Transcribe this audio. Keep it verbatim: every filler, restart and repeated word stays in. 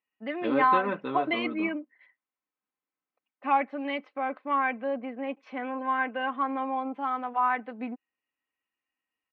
Değil mi Evet, ya? evet, evet, orada. Nickelodeon Cartoon Network vardı, Disney Channel vardı, Hannah Montana vardı. Bil